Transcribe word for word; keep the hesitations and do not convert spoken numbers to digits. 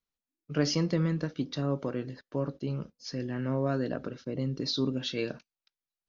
Recientemente ha fichado por el Sporting Celanova de la Preferente Sur gallega.